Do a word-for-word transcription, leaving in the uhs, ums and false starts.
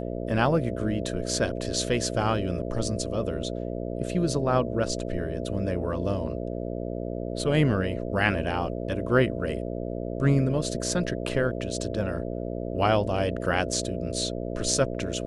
and Alec agreed to accept his face value in the presence of others if he was allowed rest periods when they were alone. So Amory ran it out at a great rate, bringing the most eccentric characters to dinner, wild-eyed grad students, preceptors